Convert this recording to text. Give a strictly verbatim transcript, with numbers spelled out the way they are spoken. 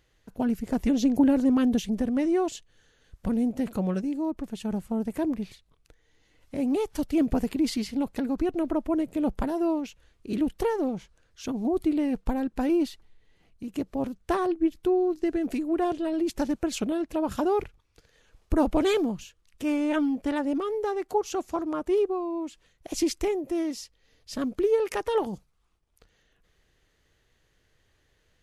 La cualificación singular de mandos intermedios, ponente, como lo digo, el profesor Oxford de Cambridge. En estos tiempos de crisis en los que el gobierno propone que los parados ilustrados son útiles para el país y que por tal virtud deben figurar en la lista de personal trabajador, proponemos que ante la demanda de cursos formativos existentes se amplíe el catálogo.